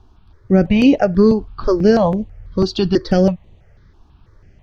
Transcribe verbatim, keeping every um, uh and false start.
Rabi Abu Khalil hosted the tele